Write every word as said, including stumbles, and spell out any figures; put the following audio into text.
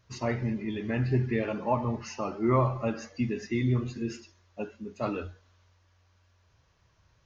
bezeichnen Elemente, deren Ordnungszahl höher als die des Heliums ist, als Metalle.